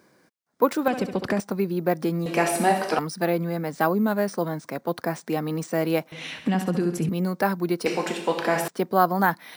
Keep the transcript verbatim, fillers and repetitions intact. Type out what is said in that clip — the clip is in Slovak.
Počúvate podcastový výber denníka SME, v ktorom zverejňujeme zaujímavé slovenské podcasty a minisérie. V nasledujúcich minútach budete počuť podcast Teplá vlna.